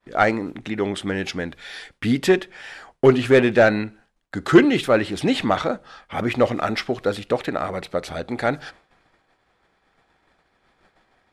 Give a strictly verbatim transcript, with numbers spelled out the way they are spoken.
Eingliederungsmanagement bietet und ich werde dann gekündigt, weil ich es nicht mache, habe ich noch einen Anspruch, dass ich doch den Arbeitsplatz halten kann.